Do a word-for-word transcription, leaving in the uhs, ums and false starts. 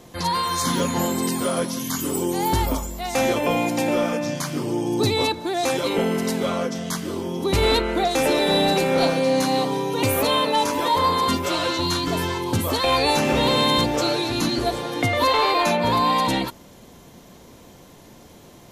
Se a vontade de Jeová, se a vontade de Jeová, se a vontade de Jeová, we praise you, we celebrate Jesus, celebrate Jesus.